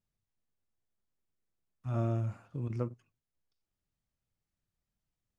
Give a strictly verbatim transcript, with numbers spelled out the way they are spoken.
हाँ तो मतलब